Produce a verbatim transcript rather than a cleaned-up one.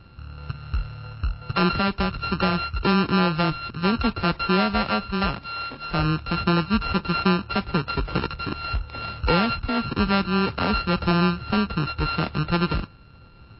Am Freitag zu Gast im Novas Winterquartier war auch Lars vom technologiekritischen Kartoffelkollektiv. Er sprach über die Auswirkungen von künstlicher Intelligenz.